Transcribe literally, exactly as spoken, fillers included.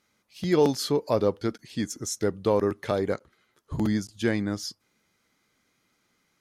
He also adopted his stepdaughter Kyra, who is Jaina's.